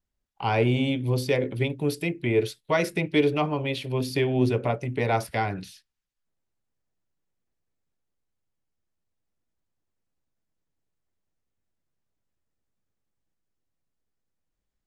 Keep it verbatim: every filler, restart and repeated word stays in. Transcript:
Aí você vem com os temperos. Quais temperos normalmente você usa para temperar as carnes?